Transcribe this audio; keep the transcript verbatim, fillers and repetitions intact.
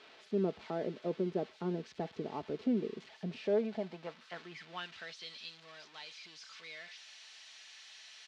seem apart and opens up unexpected opportunities. I'm sure you can think of at least one person in your life whose career